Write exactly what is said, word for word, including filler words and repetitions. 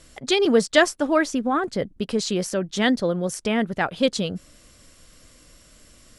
Ginny was just the horse he wanted because she is so gentle and will stand without hitching.